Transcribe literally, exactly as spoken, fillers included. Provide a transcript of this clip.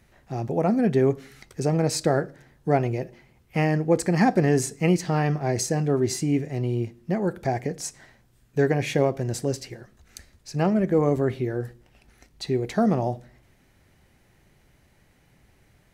Uh, but what I'm going to do is I'm going to start running it. And what's going to happen is anytime I send or receive any network packets, they're going to show up in this list here. So now I'm going to go over here to a terminal.